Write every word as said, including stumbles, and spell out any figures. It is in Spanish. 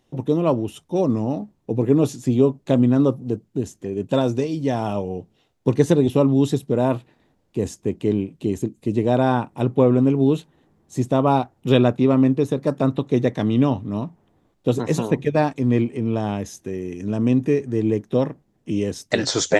¿Por qué no la buscó, no? ¿O por qué no siguió caminando de- este, detrás de ella? ¿O por qué se regresó al bus a esperar que, este, que, el- que, se- que llegara al pueblo en el bus si estaba relativamente cerca, tanto que ella caminó, ¿no? Entonces, eso se Ujú. queda en el, en la, este, en la mente del lector y El este.